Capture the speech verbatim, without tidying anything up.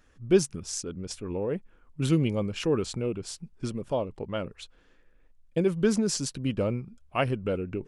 "Business," said Mister Lorry, resuming on the shortest notice his methodical manners. "And if business is to be done, I had better do